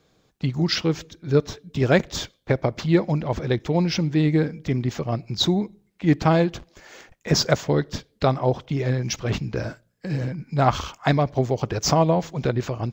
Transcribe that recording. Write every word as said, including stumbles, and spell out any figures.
Die Gutschrift wird direkt per Papier und auf elektronischem Wege dem Lieferanten zugeteilt. Es erfolgt dann auch die entsprechende, äh, nach einmal pro Woche der Zahllauf und der Lieferant